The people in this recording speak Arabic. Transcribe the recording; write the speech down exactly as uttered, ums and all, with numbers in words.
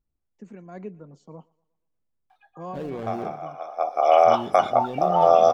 تفرق معاه جدا الصراحه. اه ايوه، هي جدا. هي هي ليها